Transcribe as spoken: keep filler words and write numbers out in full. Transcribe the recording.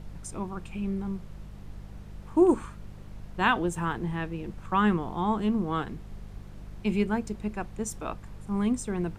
X overcame them. Whew! That was hot and heavy and primal all in one. If you'd like to pick up this book, the links are in the